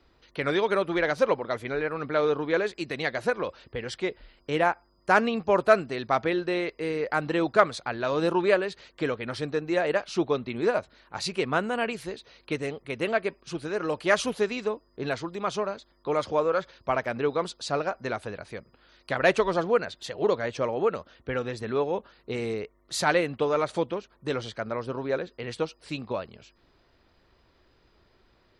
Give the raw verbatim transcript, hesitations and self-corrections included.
Que no digo que no tuviera que hacerlo, porque al final era un empleado de Rubiales y tenía que hacerlo, pero es que era tan importante el papel de eh, Andreu Camps al lado de Rubiales que lo que no se entendía era su continuidad. Así que manda narices que, ten, que tenga que suceder lo que ha sucedido en las últimas horas con las jugadoras para que Andreu Camps salga de la federación. ¿Que habrá hecho cosas buenas? Seguro que ha hecho algo bueno, pero desde luego eh, sale en todas las fotos de los escándalos de Rubiales en estos cinco años.